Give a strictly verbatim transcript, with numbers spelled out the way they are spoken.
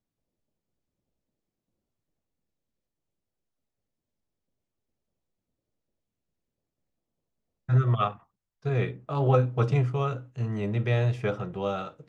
真的吗？对，呃，我我听说，嗯，你那边学很多